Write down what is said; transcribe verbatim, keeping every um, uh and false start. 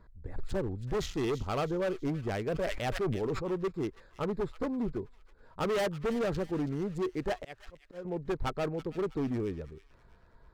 ব্যবসার উদ্দেশ্যে ভাড়া দেওয়ার এই জায়গাটা এত বড় সড়ো দেখে আমি তো স্তম্ভিত। আমি একদমই আশা করিনি যে এটা এক সপ্তাহের মধ্যে থাকার মতো করে তৈরি হয়ে যাবে।